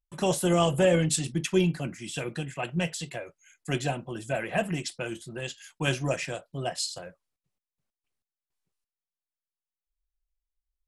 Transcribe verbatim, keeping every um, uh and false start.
Of course, there are variances between countries. So a country like Mexico, for example, is very heavily exposed to this, whereas Russia less so.